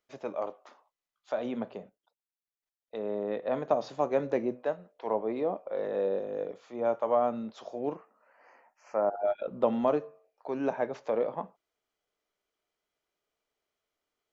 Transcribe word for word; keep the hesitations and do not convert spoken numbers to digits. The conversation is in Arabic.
في الأرض في أي مكان. آه، قامت عاصفة جامدة جدا ترابية، آه، فيها طبعا صخور، فدمرت كل حاجة في طريقها.